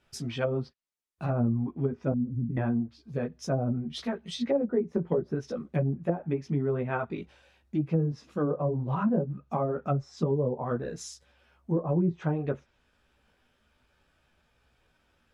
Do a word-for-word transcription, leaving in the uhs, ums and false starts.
some shows um, with um, her band that um, she's got she's got a great support system, and that makes me really happy, because for a lot of our uh, solo artists, we're always trying to